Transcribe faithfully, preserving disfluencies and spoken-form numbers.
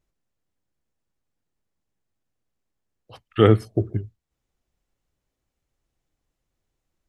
Stress, okay.